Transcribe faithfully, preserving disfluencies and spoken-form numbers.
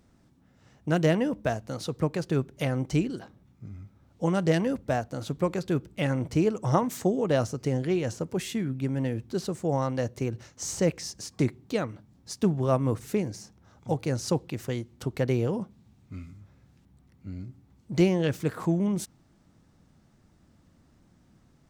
När den är uppäten så plockas det upp en till. Mm. Och när den är uppäten så plockas det upp en till. Och han får det alltså till en resa på tjugo minuter, så får han det till sex stycken stora muffins och en sockerfri Trocadero. Mm. Mm. Det är en reflektion.